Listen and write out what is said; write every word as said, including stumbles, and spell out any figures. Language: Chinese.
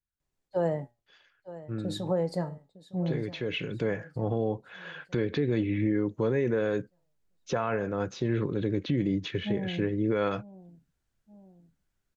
对对，就是嗯。会这样，这个嗯，确实对，然后对这个与国内的家人啊、亲属的这个距离，确实也是嗯一个